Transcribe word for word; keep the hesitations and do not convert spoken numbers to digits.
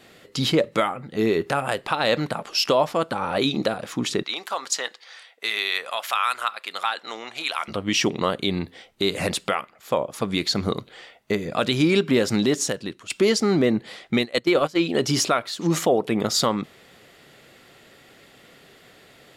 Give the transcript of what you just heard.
de her børn. Øh, der er et par af dem, der er på stoffer, der er en, der er fuldstændig inkompetent, øh, og faren har generelt nogle helt andre visioner end øh, hans børn for, for virksomheden. Øh, og det hele bliver sådan lidt sat lidt på spidsen, men, men er det også en af de slags udfordringer, som